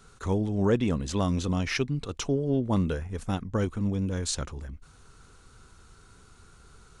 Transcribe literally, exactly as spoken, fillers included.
Cold already on his lungs, and I shouldn't at all wonder if that broken window settled him.